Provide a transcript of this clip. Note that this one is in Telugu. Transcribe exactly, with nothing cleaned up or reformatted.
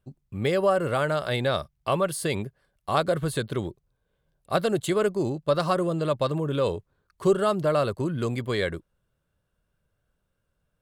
మేవార్ రాణా అయిన అమర్ సింగ్ ఆగర్భ శత్రువు, అతను చివరకు పదహారు వందల పదమూడులో ఖుర్రామ్ దళాలకు లొంగిపోయాడు.